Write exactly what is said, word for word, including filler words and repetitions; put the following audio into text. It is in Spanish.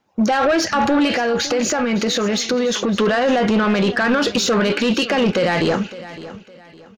Dawes ha publicado extensamente sobre estudios culturales latinoamericanos y sobre crítica literaria.